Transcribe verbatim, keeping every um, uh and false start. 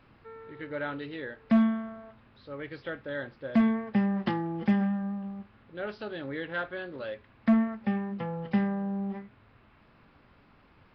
you could go down to here. So we could start there instead. Notice something weird happened, like